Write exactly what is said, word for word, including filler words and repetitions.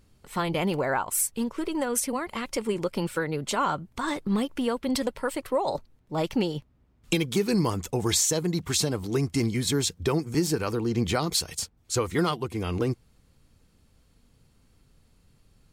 find anywhere else, including those who aren't actively looking for a new job but might be open to the perfect role, like me. In a given month, over seventy percent of LinkedIn users don't visit other leading job sites. So if you're not looking on LinkedIn...